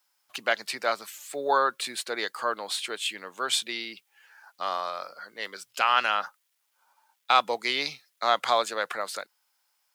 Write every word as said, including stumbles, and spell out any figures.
back in two thousand four to study at Cardinal Stritch University. Uh, her name is Donna Abogey. I apologize if I pronounced that